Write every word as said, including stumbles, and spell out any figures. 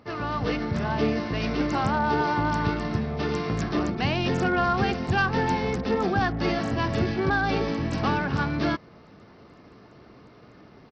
Heroic drive, fame to pass. What makes heroic drive to wealthy assassin's mind, or hunger?